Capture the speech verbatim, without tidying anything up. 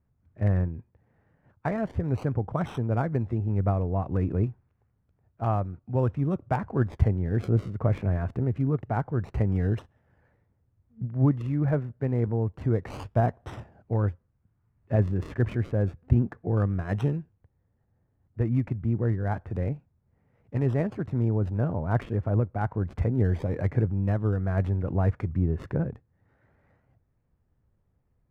And I asked him the simple question that I've been thinking about a lot lately. Um, well, if you look backwards ten years, so this is the question I asked him, if you looked backwards ten years, would you have been able to expect, or as the scripture says, think or imagine that you could be where you're at today? And his answer to me was no. Actually, if I look backwards ten years, I, I could have never imagined that life could be this good.